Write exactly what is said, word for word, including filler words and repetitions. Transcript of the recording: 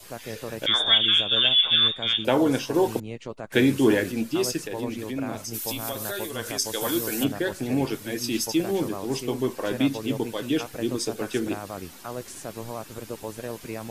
Довольно широком коридоре один десять, один двенадцать. И пока европейская валюта никак не может найти стимул для того, чтобы пробить либо поддержку, либо сопротивление.